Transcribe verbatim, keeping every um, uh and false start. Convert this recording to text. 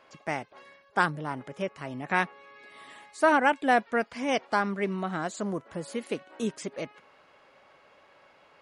สิบแปดตามเวลาในประเทศไทยนะคะสหรัฐและประเทศตามริมมหาสมุทรแปซิฟิกอีกสิบเอ็ด